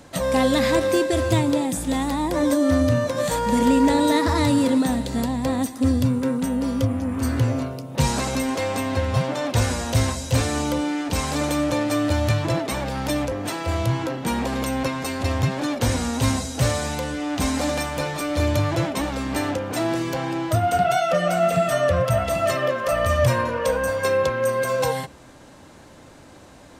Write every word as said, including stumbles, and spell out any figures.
Kala hati bertanya selalu, berlinanglah air mataku.